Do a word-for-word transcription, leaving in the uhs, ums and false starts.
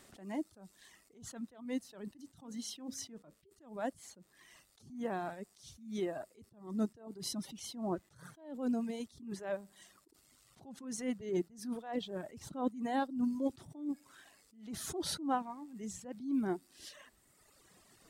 planète. Et ça me permet de faire une petite transition sur Peter Watts, qui, euh, qui euh, est un auteur de science-fiction très renommé, qui nous a proposé des, des ouvrages extraordinaires. Nous montrons les fonds sous-marins, les abîmes